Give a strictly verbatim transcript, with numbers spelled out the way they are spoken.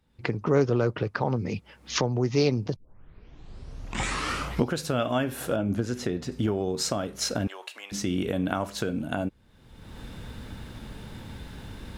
can grow the local economy from within the. Well, Christopher, I've um, visited your site and your community in Alverton, and